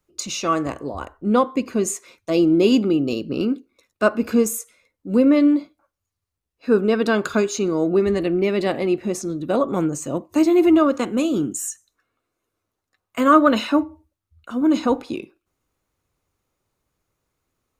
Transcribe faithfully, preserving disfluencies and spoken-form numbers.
to shine that light, not because they need me, need me, but because women who have never done coaching or women that have never done any personal development on themselves, they don't even know what that means. And I want to help, I want to help you.